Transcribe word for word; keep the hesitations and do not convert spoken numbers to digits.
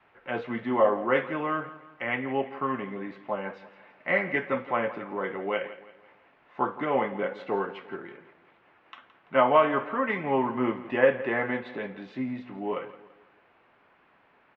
as we do our regular annual pruning of these plants and get them planted right away, forgoing that storage period. Now, while your pruning will remove dead, damaged, and diseased wood,